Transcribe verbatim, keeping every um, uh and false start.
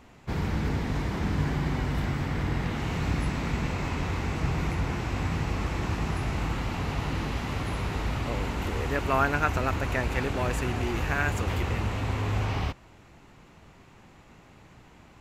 เรียบร้อยนะครับสำหรับตะแกรง Kelly Boy ซี บี ห้าศูนย์ เอ็ม